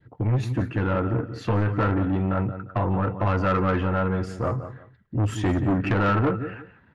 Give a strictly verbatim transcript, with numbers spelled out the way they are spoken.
komünist ülkelerde, Sovyetler Birliği'nden kalma Azerbaycan, Ermenistan, Rusya gibi ülkelerde